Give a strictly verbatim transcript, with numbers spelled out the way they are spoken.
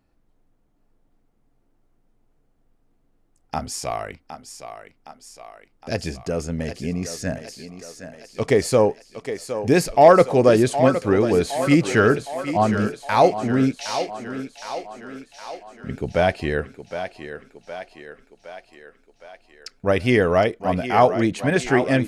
I'm sorry. I'm sorry. I'm sorry. I'm that just sorry. doesn't make just any doesn't sense. Make any sense. Okay, so okay, so this article okay, so that I just went through was featured, featured on the Outreach. Outreach. Outreach. Let me go back here. Go back here. Go back here. Go back here. Go back here. Right here, right, right on the here, Outreach right, Ministry, right, and